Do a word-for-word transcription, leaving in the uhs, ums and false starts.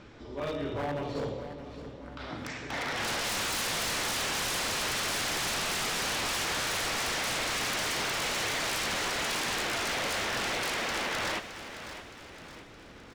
Love you, Palmer.